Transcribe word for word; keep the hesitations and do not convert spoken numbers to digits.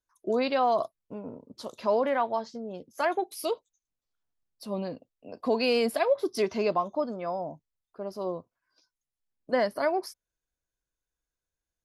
오히려 음, 저, 겨울이라고 하시니 쌀국수? 저는 거기 쌀국수집 되게 많거든요. 그래서 네, 쌀국수